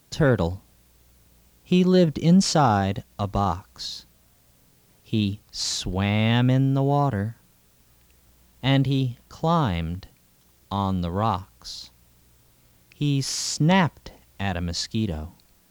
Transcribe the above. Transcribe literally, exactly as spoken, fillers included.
Turtle. He lived inside a box. He swam in the water, and he climbed on the rocks. He snapped at a mosquito,